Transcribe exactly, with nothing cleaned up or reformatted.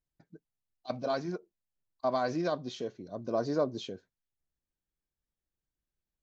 عبد العزيز عبد العزيز عبد الشافي عبد العزيز عبد الشافي.